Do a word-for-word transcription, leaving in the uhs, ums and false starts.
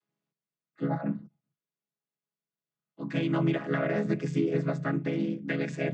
Claro. Ok, no, mira, la verdad es de que sí, es bastante, debe ser